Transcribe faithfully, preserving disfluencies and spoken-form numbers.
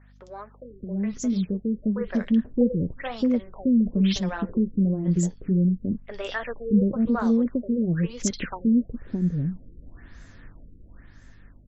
The wanton versus quivered, strength and confusion around the twins, and they uttered words of love which increased triumph.